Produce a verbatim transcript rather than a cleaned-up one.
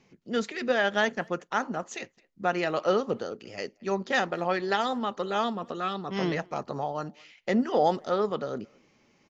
Nu ska vi börja räkna på ett annat sätt vad det gäller överdödlighet. John Campbell har ju larmat och larmat och larmat mm. om detta, att de har en enorm överdödlighet